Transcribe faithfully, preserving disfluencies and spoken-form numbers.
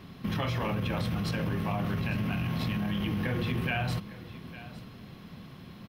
truss rod adjustments every five or ten minutes. You know, you go too fast,